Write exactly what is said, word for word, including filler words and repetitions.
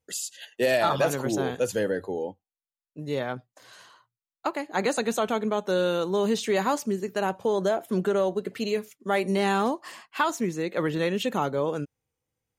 Yeah, that's cool. That's very, very cool. Yeah. Okay, I guess I can start talking about the little history of house music that I pulled up from good old Wikipedia right now. House music originated in Chicago in